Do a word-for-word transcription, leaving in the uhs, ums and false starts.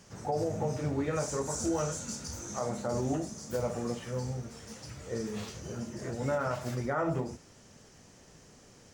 cómo contribuían las tropas cubanas a la salud de la población, eh, en una, fumigando